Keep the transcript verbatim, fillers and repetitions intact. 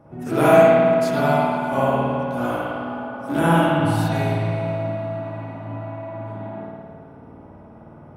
The lights are all down and I'm